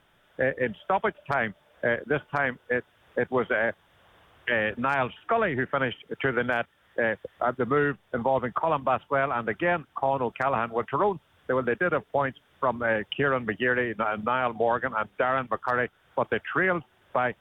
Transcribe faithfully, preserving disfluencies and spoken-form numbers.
uh, in stoppage time. Uh, this time it it was uh, uh, Niall Scully who finished to the net uh, at the move involving Colin Basquel and again Con O'Callaghan. Well, Tyrone, they, well, they did have points from uh, Kieran McGeary, Niall Morgan and Darren McCurry, but they trailed by